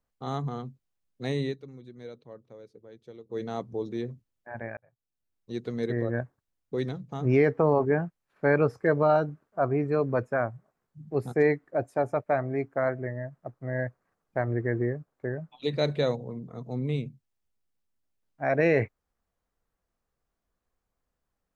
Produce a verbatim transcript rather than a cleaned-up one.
हाँ हाँ। नहीं, ये तो मुझे मेरा थॉट था वैसे भाई, चलो कोई ना, आप बोल दिए। अरे अरे, ये तो मेरे ठीक पास। है। कोई ना, हाँ। ये तो हो गया। फिर उसके बाद अभी जो बचा, हाँ, उससे एक अच्छा सा फैमिली कार लेंगे अपने फैमिली के लिए, ठीक है। अगली कार क्या, ओमनी? अरे